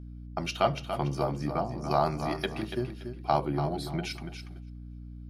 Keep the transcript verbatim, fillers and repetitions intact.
Am Strand von Sansibar sahen sie etliche Pavillons mit Stuben.